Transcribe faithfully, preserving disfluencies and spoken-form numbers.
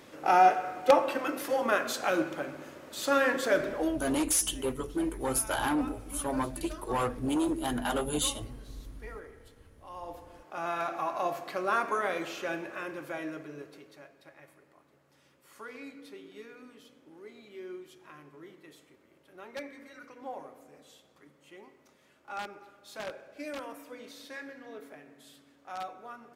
Uh, document formats open, science open. All the next development was the ambo, from a Greek word meaning an elevation. Spirit of, uh, of collaboration and availability to, to everybody. Free to use, reuse and redistribute. And I'm going to give you a little more of this preaching. Um, so here are three seminal events. Uh, one